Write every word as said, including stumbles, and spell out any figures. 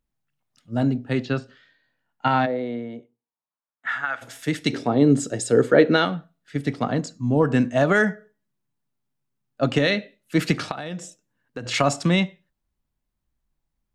landing pages. I have fifty clients I serve right now. fifty clients, more than ever. Okay, fifty clients that trust me.